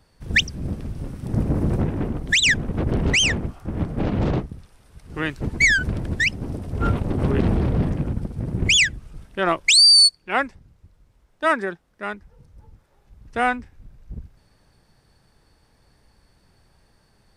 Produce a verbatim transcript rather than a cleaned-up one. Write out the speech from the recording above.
Green. Green. You know. Stand. Stand, Jill. Stand. Stand.